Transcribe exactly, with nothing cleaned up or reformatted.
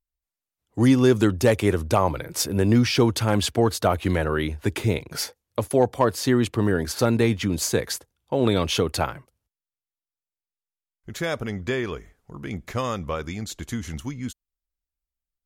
Relive their decade of dominance in the new Showtime sports documentary, The Kings, a four-part series premiering Sunday, June sixth, only on Showtime. It's happening daily. We're being conned by the institutions we used